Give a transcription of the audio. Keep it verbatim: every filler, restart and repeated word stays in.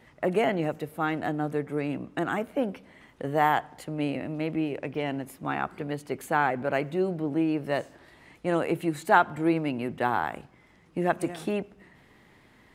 Again, you have to find another dream. And I think that, to me, and maybe, again, it's my optimistic side, but I do believe that, you know, if you stop dreaming, you die. You have to yeah. keep